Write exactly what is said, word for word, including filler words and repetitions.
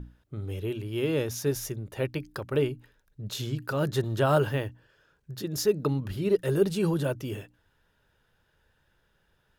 मेरे लिए ऐसे सिंथेटिक कपड़े जी का जंजाल हैं जिनसे गंभीर एलर्जी हो जाती है।